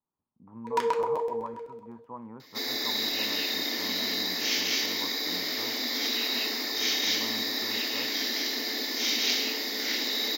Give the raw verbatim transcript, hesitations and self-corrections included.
bundan daha olaysız bir son yarış zaten kabul edilemez.